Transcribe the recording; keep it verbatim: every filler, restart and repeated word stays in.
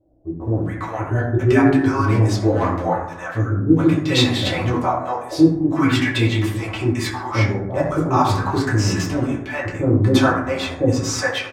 Recorder. Adaptability is more important than ever. When conditions change without notice, quick strategic thinking is crucial. And with obstacles consistently impending, determination is essential.